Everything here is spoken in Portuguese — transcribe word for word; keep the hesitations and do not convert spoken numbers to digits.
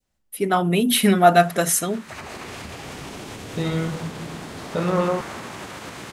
Finalmente, numa adaptação. Sim. Eu não, não